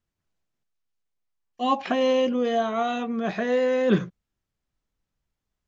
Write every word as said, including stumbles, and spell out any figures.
طب حلو يا عم، حلو.